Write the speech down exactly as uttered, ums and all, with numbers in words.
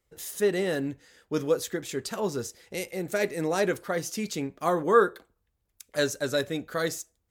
fit in with what Scripture tells us. In fact, in light of Christ's teaching, our work, as, as I think Christ